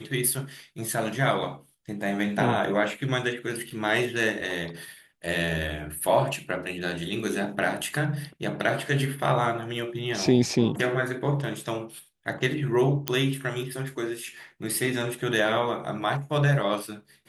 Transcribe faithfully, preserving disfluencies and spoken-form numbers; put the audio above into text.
isso em sala de aula, tentar inventar. Sim. Eu acho que uma das coisas que mais é, é, é forte para a aprendizagem de línguas é a prática, e a prática de falar, na minha Sim, opinião, o sim. que é o mais importante. Então, aqueles role plays, para mim, são as coisas, nos seis anos que eu dei aula, a mais poderosa